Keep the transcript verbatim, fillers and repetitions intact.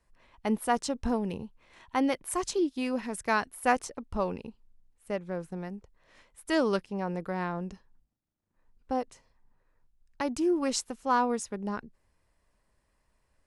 and such a pony, and that such a ewe has got such a pony," said Rosamond, still looking on the ground. "But I do wish the flowers would not